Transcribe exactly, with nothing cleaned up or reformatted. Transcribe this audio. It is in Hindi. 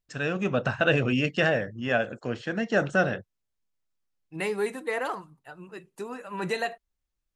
पूछ रहे हो कि बता रहे हो, ये क्या है? ये क्वेश्चन है कि आंसर है? नहीं, वही तो कह रहा हूँ। तू मुझे लग